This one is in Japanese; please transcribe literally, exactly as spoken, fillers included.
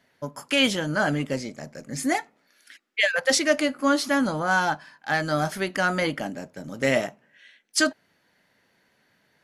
コケージャンのアメリカ人だったんですね。で、私が結婚したのは、あの、アフリカンアメリカンだったので、ちょっ